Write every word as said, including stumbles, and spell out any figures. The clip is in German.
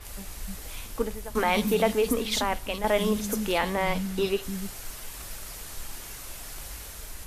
Gut, das ist auch mein Fehler gewesen. Ich schreibe generell nicht so gerne ewig